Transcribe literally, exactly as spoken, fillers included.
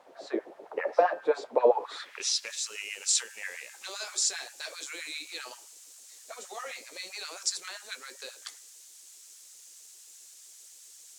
soon. Yes. But that just bollocks. Especially in a certain area. No, that was sad. That was really, you know, that was worrying. I mean, you know, that's his manhood right there.